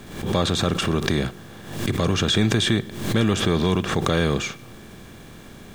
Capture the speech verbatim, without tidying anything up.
πάσα σάρξ φρωτεία. Η παρούσα σύνθεση, μέλος Θεοδόρου του Φωκαέως.